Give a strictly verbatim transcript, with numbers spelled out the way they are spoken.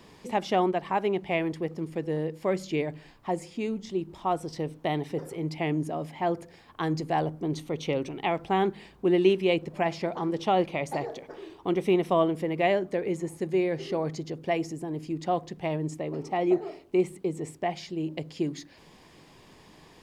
have shown that having a parent with them for the first year has hugely positive benefits in terms of health and development for children. Our plan will alleviate the pressure on the childcare sector. Under Fianna Fáil and Fine Gael, there is a severe shortage of places, and if you talk to parents, they will tell you this is especially acute.